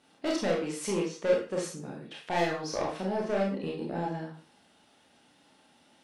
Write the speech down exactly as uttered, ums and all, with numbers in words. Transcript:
It may be said that this mode fails oftener than any other.